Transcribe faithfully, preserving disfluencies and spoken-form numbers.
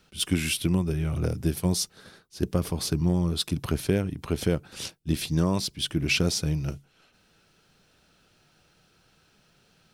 puisque justement d'ailleurs la défense, c'est pas forcément ce qu'ils préfèrent. Ils préfèrent les finances, puisque le chasse a une